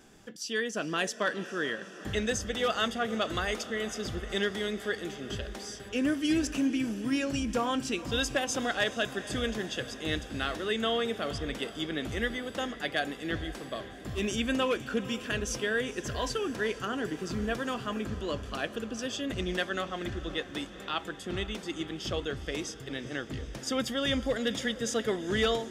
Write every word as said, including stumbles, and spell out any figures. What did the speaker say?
Series on My Spartan Career. In this video, I'm talking about my experiences with interviewing for internships. Interviews can be really daunting. So this past summer, I applied for two internships, and not really knowing if I was gonna get even an interview with them, I got an interview for both. And even though it could be kind of scary, it's also a great honor because you never know how many people apply for the position, and you never know how many people get the opportunity to even show their face in an interview. So it's really important to treat this like a real